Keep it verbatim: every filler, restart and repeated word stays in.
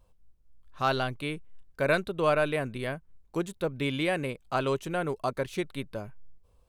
ਹਾਲਾਂਕਿ, ਕਰੰਤ ਦੁਆਰਾ ਲਿਆਂਦੀਆਂ ਕੁਝ ਤਬਦੀਲੀਆਂ ਨੇ ਆਲੋਚਨਾ ਨੂੰ ਆਕਰਸ਼ਿਤ ਕੀਤਾ।